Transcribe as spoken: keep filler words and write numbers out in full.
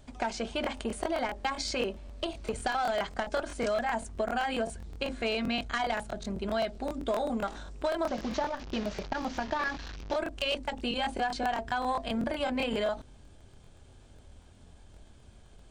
callejeras que sale a la calle este sábado a las catorce horas por radios F M a las ochenta y nueve punto uno. Podemos escucharlas quienes estamos acá porque esta actividad se va a llevar a cabo en Río Negro,